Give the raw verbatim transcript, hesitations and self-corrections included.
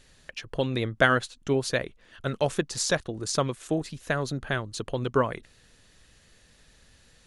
upon the embarrassed D'Orsay and offered to settle the sum of forty thousand pounds upon the bride.